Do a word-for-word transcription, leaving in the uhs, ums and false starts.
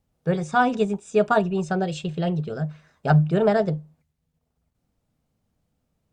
Böyle sahil gezintisi yapar gibi insanlar işe falan gidiyorlar. Ya diyorum herhalde